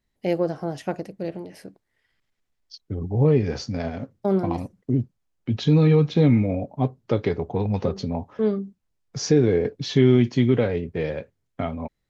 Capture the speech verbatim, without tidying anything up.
英語で話しかけてくれるんです。すごいですね。あ、そうなんです。う、うちの幼稚園もあったけど、子供うん。たちのうん。せいぜい週いちぐらいで、あの、